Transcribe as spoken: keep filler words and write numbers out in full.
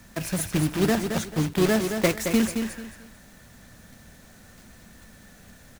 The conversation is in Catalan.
diverses pintures, escultures, tèxtils,